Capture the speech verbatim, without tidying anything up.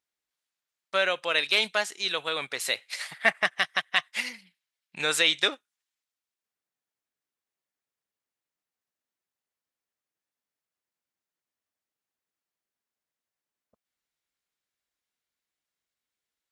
pero por el Game Pass y lo juego en P C. No sé, ¿y tú?